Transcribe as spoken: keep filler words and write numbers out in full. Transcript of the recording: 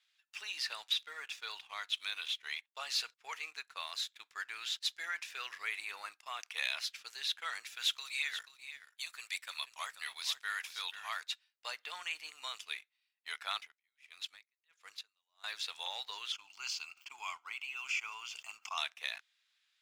Please help Spirit-Filled Hearts Ministry by supporting the cost to produce Spirit-Filled Radio and podcast for this current fiscal year. You can become a partner with Spirit-Filled Hearts by donating monthly. Your contributions make a difference in the lives of all those who listen to our radio shows and podcasts.